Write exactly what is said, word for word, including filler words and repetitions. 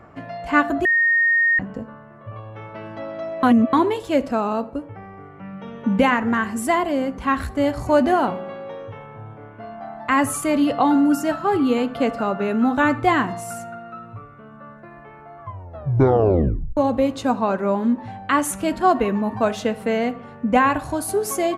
تقدیم نام کتاب در محضر تخت خدا از سری آموزه های کتاب مقدس. باب چهارم از کتاب مکاشفه در خصوص